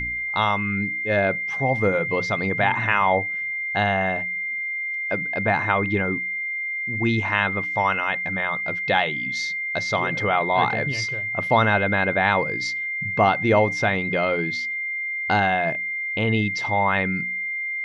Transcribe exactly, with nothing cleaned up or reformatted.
um, uh, proverb or something about how uh, about how you know we have a finite amount of days assigned yeah, to our lives, okay, yeah, okay. a finite amount of hours. But the old saying goes, uh, any time